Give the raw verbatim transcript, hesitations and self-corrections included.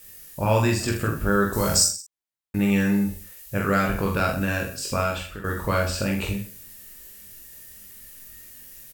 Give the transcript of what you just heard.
all these different prayer requests in at radical dot net slash prayer requests. I